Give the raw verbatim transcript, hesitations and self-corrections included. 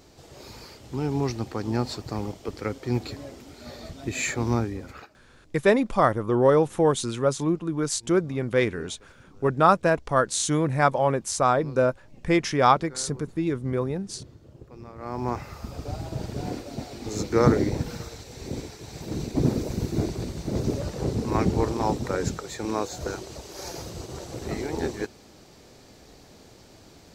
Ну и можно подняться там вот по тропинке еще наверх. If any part of the royal forces resolutely withstood the invaders, would not that part soon have on its side the patriotic sympathy of millions? Панорама с горы Нагорно-Алтайск, восемнадцатое июня две тысячи